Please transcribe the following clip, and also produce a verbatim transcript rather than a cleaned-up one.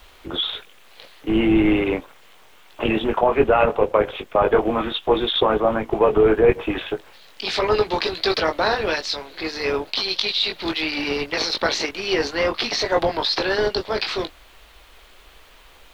E eles me convidaram para participar de algumas exposições lá na incubadora de artista. E falando um pouquinho do teu trabalho, Edson, quer dizer, o que, que tipo de, nessas parcerias, né, o que, que você acabou mostrando, como é que foi?